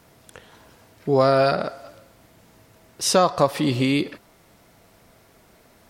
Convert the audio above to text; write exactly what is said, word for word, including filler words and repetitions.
وساق فيه